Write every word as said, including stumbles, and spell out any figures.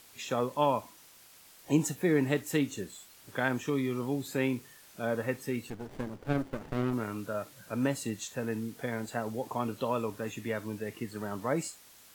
show are interfering head teachers. Okay, I'm sure you'll have all seen uh, the head teacher that sent a pamphlet home and uh, a message telling parents how what kind of dialogue they should be having with their kids around race.